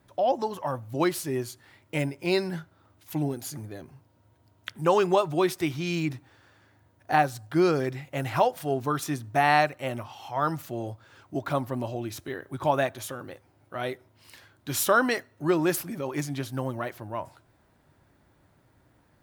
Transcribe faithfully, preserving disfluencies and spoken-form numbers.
All those are voices and influencing them. Knowing what voice to heed as good and helpful versus bad and harmful will come from the Holy Spirit. We call that discernment, right? Discernment, realistically, though, isn't just knowing right from wrong.